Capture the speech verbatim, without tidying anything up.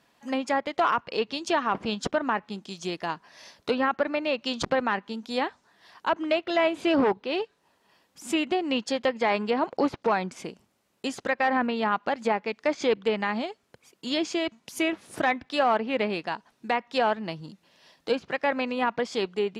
नहीं चाहते तो आप एक इंच या हाफ इंच पर मार्किंग कीजिएगा। तो यहाँ पर मैंने एक इंच पर मार्किंग किया। अब नेक लाइन से होके सीधे नीचे तक जाएंगे हम उस पॉइंट से। इस प्रकार हमें यहाँ पर जैकेट का शेप देना है। ये शेप सिर्फ फ्रंट की ओर ही रहेगा, बैक की ओर नहीं। तो इस प्रकार मैंने यहाँ पर शेप दे दी।